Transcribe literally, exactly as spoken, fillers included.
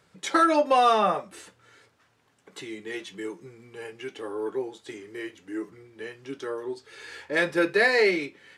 Turtle Month! Teenage Mutant Ninja Turtles, Teenage Mutant Ninja Turtles. And today